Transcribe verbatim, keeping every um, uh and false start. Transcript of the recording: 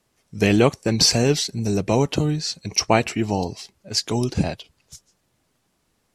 They locked themselves in their laboratories and tried to evolve, as Gould had.